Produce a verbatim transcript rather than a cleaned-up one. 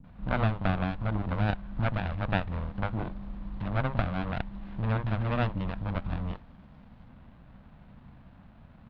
ก็ลองต่อรองมาดูแต่ว่าถ้าแบบถ้าแบบเนี่ยก็คือถามว่าต้องต่อรองแหละไม่งั้นทำให้ได้จริงเนี่ยมันแบบนี้